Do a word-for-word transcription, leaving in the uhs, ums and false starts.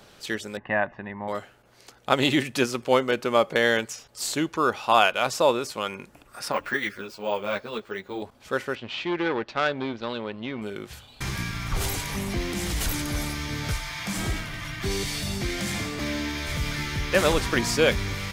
Seriously, the cats anymore. I'm a huge disappointment to my parents. Super hot. I saw this one. I saw a preview for this a while back. It looked pretty cool. First person shooter where time moves only when you move. Damn, that looks pretty sick.